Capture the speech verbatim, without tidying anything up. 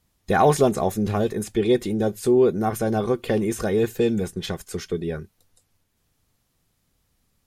Der Auslandsaufenthalt inspirierte ihn dazu, nach seiner Rückkehr in Israel Filmwissenschaft zu studieren.